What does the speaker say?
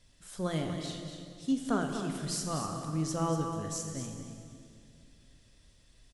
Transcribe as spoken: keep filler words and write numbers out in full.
Flange, he thought he foresaw the result of this thing.